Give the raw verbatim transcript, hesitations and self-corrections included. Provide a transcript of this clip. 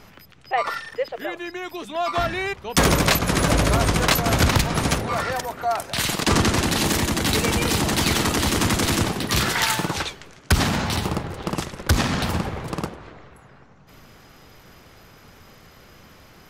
Deixa pra... Inimigos logo ali! Tô bem. Remocada.